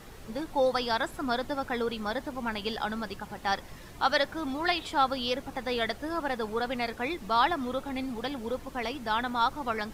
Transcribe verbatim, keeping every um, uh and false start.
கோவை அரசு மருத்துவக் கல்லூரி மருத்துவமனையில் அனுமதிக்கப்பட்டார். அவருக்கு மூளைச்சாவு ஏற்பட்டதை அடுத்து அவரது உறவினர்கள் பாலமுருகனின் உடல் உறுப்புகளை தானமாக வழங்கி